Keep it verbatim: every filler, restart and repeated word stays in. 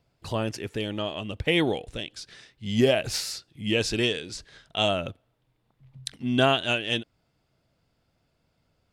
clients if they are not on the payroll. Thanks. Yes. Yes, it is. Uh, not, uh, and